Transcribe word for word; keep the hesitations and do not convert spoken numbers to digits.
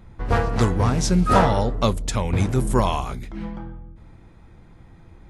The Rise and Fall of Tony the Frog.